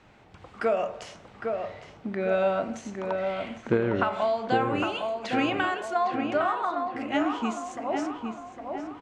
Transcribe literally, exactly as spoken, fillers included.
Good, good, good, good. Very, How old are we? Three months old dog, and he's so, and he's so